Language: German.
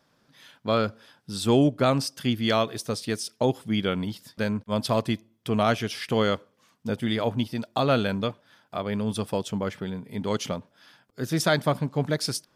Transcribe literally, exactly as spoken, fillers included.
Weil so ganz trivial ist das jetzt auch wieder nicht, denn man zahlt die Tonnagesteuer natürlich auch nicht in aller Länder, aber in unserem Fall zum Beispiel in, in Deutschland. Es ist einfach ein komplexes